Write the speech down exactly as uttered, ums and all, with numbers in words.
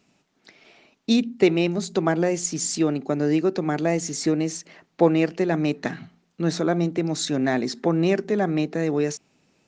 Y tememos tomar la decisión, y cuando digo tomar la decisión es ponerte la meta, no es solamente emocional, es ponerte la meta de voy a